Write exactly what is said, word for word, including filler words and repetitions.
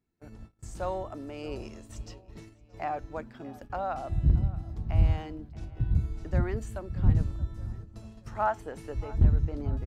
so amazed at what comes up, and they're in some kind of process that they've never been in